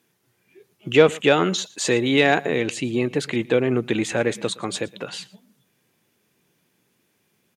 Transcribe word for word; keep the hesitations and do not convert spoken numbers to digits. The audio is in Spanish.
Geoff Johns sería el siguiente escritor en utilizar estos conceptos.